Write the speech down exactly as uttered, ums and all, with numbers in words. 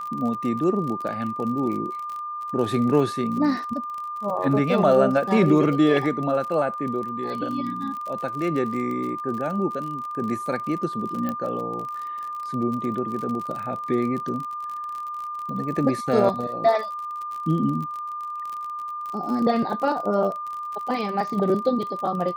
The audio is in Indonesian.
mau tidur buka handphone dulu, browsing-browsing. Nah, betul. Endingnya betul, malah nggak tidur dia gitu, malah telat tidur dia, dan iya. otak dia jadi keganggu kan, ke distract gitu sebetulnya kalau sebelum tidur kita buka H P gitu. Karena kita betul. bisa dan uh, dan apa uh, apa ya masih beruntung gitu kalau mereka